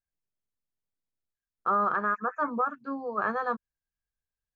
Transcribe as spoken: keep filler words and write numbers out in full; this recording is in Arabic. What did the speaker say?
اه انا عامة برضو انا